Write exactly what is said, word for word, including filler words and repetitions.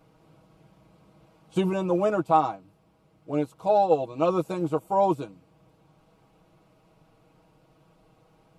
So even in the wintertime, when it's cold and other things are frozen,